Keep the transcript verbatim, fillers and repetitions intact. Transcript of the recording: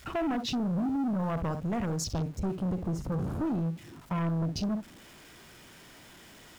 how much you really know about letters by taking the quiz for free on Martina